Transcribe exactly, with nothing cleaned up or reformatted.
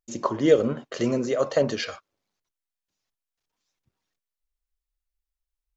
gestikulieren, klingen sie authentischer.